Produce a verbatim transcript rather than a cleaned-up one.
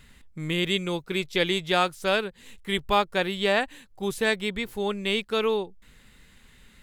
मेरी नौकरी चली जाह्‌ग, सर। कृपा करियै कुसै गी बी फोन नेईं करो।